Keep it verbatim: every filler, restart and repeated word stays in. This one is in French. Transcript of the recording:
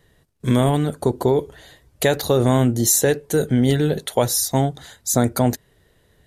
Morne Coco quatre-vingt-dix-sept mille trois cent cinquante.